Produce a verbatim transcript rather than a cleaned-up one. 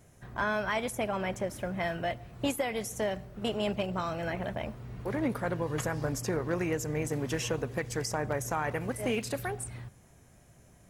Um, I just take all my tips from him, but he's there just to beat me in ping pong and that kind of thing. What an incredible resemblance, too. It really is amazing. We just showed the picture side by side. And what's yeah. the age difference?